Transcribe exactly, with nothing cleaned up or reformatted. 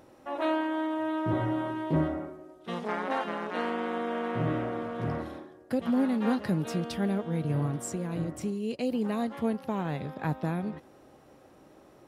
Good morning. Welcome to Turnout Radio on C I U T eighty-nine point five F M.